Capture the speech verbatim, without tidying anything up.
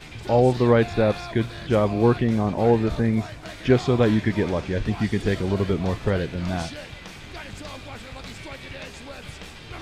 all of the right steps. Good job working on all of the things just so that you could get lucky. I think you could take a little bit more credit than that.